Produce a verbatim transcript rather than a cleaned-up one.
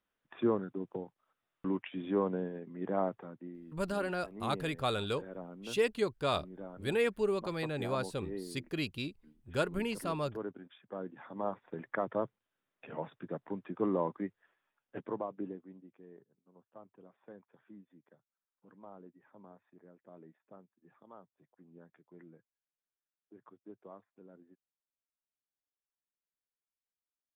dopo l'uccisione mirata di గర్భధారణ ఆఖరి కాలంలో షేక్ యొక్క వినయపూర్వకమైన నివాసం సిక్రీకి గర్భిణీ సామగ్రి principale di Hamas, il Qatar, che ospita appunto i colloqui. È probabile quindi che nonostante l'assenza fisica formale di Hamas, in realtà le istanze di Hamas e quindi anche quelle del cosiddetto asse della resistenza